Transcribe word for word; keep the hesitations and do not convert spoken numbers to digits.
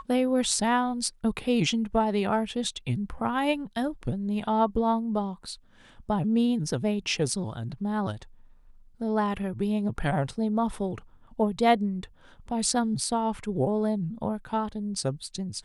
They were sounds occasioned by the artist in prying open the oblong box by means of a chisel and mallet, the latter being apparently muffled or deadened by some soft woolen or cotton substance